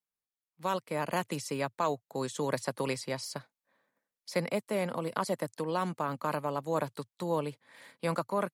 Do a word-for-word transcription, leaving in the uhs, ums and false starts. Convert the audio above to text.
Valkea rätisi ja paukkui suuressa tulisijassa. Sen eteen oli asetettu lampaan karvalla vuorattu tuoli, jonka korkea